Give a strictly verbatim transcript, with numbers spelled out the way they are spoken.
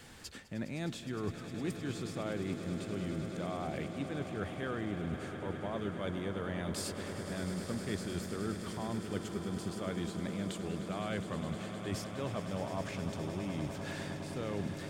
An ant, you're with your society until you die, even if you're harried and, or bothered by the other ants. And in some cases, there are conflicts within societies and ants will die from them. They still have no option to leave. So